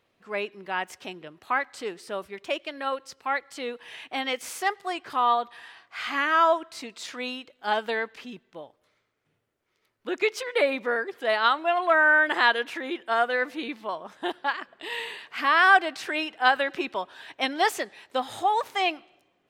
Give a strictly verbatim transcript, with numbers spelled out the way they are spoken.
great in God's kingdom. Part two. So if you're taking notes, part two. And it's simply called How to Treat Other People. Look at your neighbor. Say, I'm going to learn how to treat other people. How to treat other people. And listen, the whole thing,